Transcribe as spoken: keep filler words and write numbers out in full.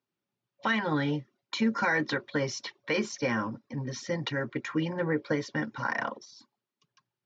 Finally, two cards are placed face down in the center between the replacement piles.